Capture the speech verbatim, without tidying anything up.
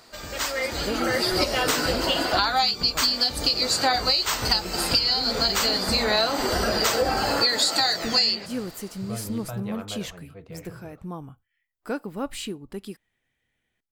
February first, twenty fifteen. All right, Nikki, let's get your start weight. Tap the scale and let it go zero. Your start weight. Что делать с этим несносным мальчишкой? Вздыхает мама. Как вообще у таких